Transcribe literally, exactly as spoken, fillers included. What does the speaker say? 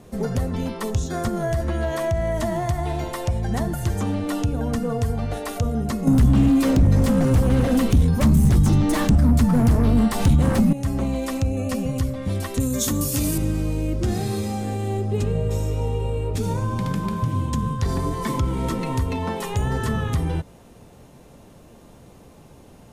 Ou bien dit pour changer, même si tu mis en l'eau, faut nous oublier. Voir si tu t'as encore, et venir toujours vivre, vivre.